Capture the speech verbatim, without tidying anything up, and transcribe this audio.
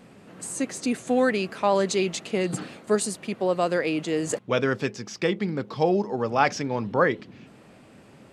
sixty forty college-age kids versus people of other ages. Whether if it's escaping the cold or relaxing on break,